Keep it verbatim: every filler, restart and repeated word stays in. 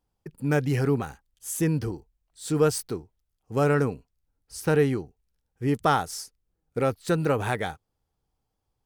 नदीहरूमा सिन्धु, सुवस्तु, वरणू, सरयू, विपास र चन्द्रभागा